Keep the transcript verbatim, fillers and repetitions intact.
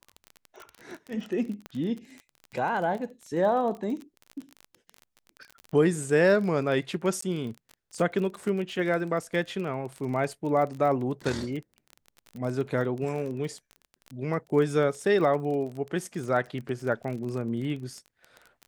Entendi. Caraca, você é alto, hein? Pois é, mano. Aí, tipo assim. Só que eu nunca fui muito chegado em basquete, não. Eu fui mais pro lado da luta ali. Mas eu quero alguma, algum es- alguma coisa, sei lá, eu vou, vou pesquisar aqui, pesquisar com alguns amigos.